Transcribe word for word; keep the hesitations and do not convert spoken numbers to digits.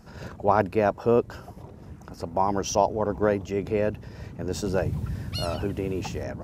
wide gap hook. That's a Bomber saltwater grade jig head, and this is a uh, Houdini shad.